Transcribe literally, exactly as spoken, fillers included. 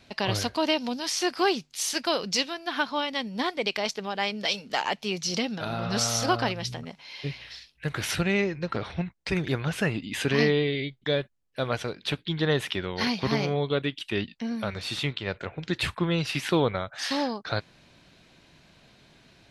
だからはい。そこでものすごい、すごい、自分の母親なんなんで理解してもらえないんだっていうジレンマがものすごくありああ、ましたね。え、なんかそれ、なんか本当に、いや、まさにそはい。れが、あ、まあ、そう直近じゃないですけど、はい、子はい。供ができて、あの、うん。思春期になったら本当に直面しそうなそう。感